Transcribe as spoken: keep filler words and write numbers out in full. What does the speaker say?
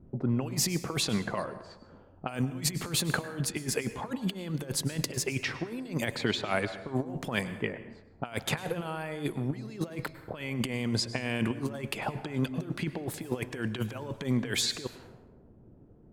The Noisy Person Cards. Uh, Noisy Person Cards is a party game that's meant as a training exercise for role-playing games. Uh, Kat and I really like playing games, and we like helping other people feel like they're developing their skills.